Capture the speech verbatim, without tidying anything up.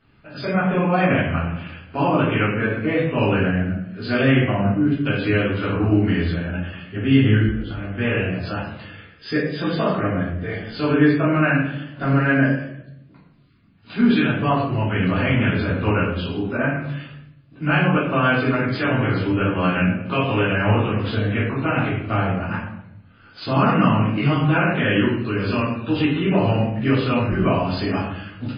Se nähti olla enemmän. Paavali kirjoitti, että ehtoollinen, se leipä on yhteys Jeesuksen ruumiiseen ja viini yhteys hänen verensä. Se, se oli sakramentti. Se oli siis tämmöinen, tämmöinen fyysinen tarttumapinta hengelliseen todellisuuteen. Näin opettaa esimerkiksi evankelis-luterilainen, katolinen ja ortodoksinen kirkko tänäkin päivänä. Saarna on ihan tärkeä juttu ja se on tosi kiva, jos se on hyvä asia. Mutta